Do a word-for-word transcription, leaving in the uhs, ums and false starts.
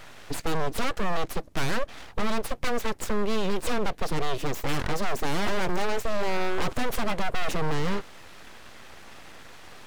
선생님이죠. 동네 책방. 오늘은 책방 사춘기 유치원 대표 자리해 주셨어요. 어서오세요. 네, 안녕하세요. 어떤 책을 들고 오셨나요?